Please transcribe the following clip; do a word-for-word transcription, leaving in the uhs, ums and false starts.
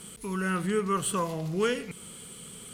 ou un vieux beurre en bouée.